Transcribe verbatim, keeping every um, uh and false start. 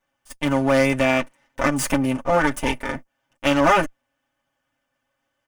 in a way that I'm just going to be an order taker. And a lot of